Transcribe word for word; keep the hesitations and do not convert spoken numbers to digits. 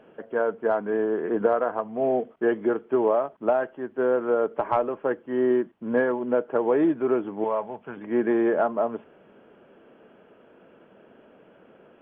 كانت يعني إدارة همو يقرتوا لكن تحالفك نو نتوي درز بوا مو فزجيري أم أم